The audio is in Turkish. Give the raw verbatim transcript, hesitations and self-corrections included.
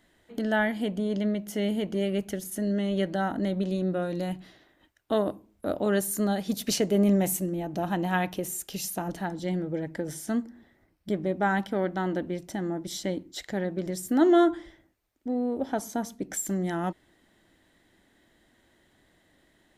Hediye limiti, hediye getirsin mi ya da ne bileyim böyle o orasına hiçbir şey denilmesin mi ya da hani herkes kişisel tercih mi bırakılsın gibi, belki oradan da bir tema bir şey çıkarabilirsin ama bu hassas bir kısım ya.